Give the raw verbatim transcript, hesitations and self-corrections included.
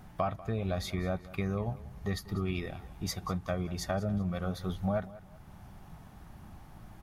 Parte de la ciudad quedó destruida y se contabilizaron numerosos muertos.